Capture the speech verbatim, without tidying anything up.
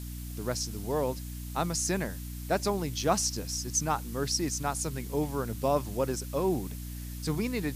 The rest of the world, I'm a sinner. That's only justice. It's not mercy. It's not something over and above what is owed. So we need to